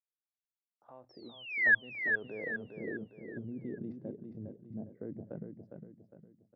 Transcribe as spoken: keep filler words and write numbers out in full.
Party a midfielder immediately steps into Metro defender.